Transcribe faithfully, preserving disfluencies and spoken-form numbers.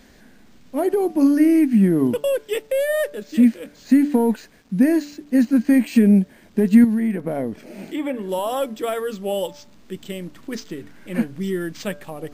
I don't believe you. Oh, yes. See, see, folks, this is the fiction that you read about. Even Log Driver's Waltz became twisted in a weird, psychotic